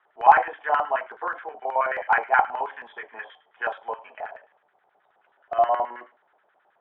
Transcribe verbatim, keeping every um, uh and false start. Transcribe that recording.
Why does John like the Virtual Boy? I got motion sickness just looking at it. Um,